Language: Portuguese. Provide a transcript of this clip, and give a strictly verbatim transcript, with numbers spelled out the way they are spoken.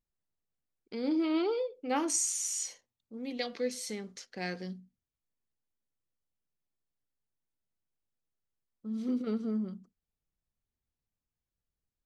Uhum. Nossa, um milhão por cento, cara.